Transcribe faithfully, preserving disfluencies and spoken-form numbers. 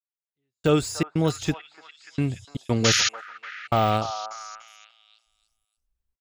so seamless to the even with uh